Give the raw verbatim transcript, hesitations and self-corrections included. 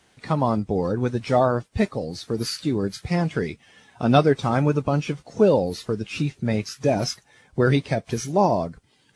come on board with a jar of pickles for the steward's pantry, another time with a bunch of quills for the chief mate's desk, where he kept his log,